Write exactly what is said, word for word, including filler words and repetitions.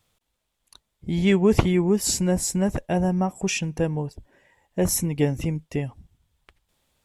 Yiwet yiwet, snat snat, alamma quccen tamurt, ad ssengen timetti.